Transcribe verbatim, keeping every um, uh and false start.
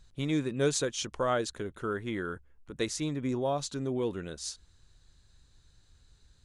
He knew that no such surprise could occur here, but they seemed to be lost in the wilderness.